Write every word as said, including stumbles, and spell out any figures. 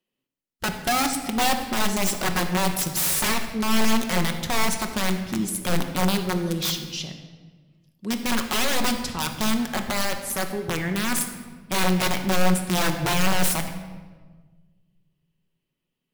The first three causes are the roots of self-learning and the tools to find peace in any relationship. We've been already talking about self-awareness and that it means the awareness of